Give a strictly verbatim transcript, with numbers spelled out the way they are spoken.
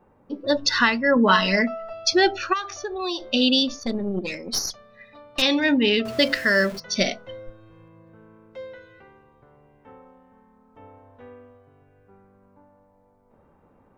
of tiger wire to approximately eighty centimeters and removed the curved tip.